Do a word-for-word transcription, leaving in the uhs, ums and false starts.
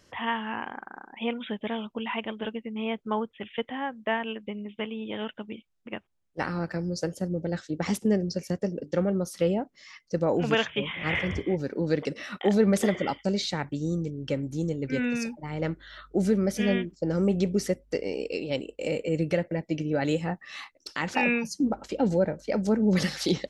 هي المسيطرة على كل حاجة لدرجة ان هي تموت سلفتها. ده اللي بالنسبة لي غير طبيعي بجد. لا هو كان مسلسل مبالغ فيه. بحس ان المسلسلات الدراما المصريه بتبقى اوفر مبالغ فيه. شويه، عارفه انت، اوفر اوفر كده. اوفر مثلا في الابطال الشعبيين الجامدين اللي بيكتسحوا امم العالم. اوفر مثلا امم في ان هم يجيبوا ست آه، يعني آه، الرجاله كلها بتجري عليها. عارفه، امم بحس إن بقى في افوره في افوره مبالغ فيها.